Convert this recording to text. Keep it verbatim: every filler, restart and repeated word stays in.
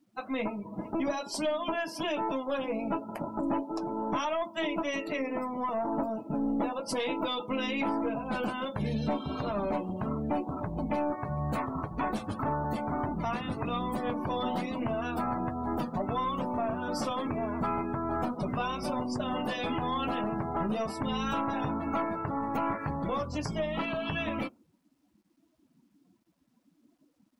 Me, you have slowly slipped away. I don't think that anyone would ever take the place that I love you. I am longing for you now. I wanna find some time to find some Sunday morning and your smile. Won't you stay a little?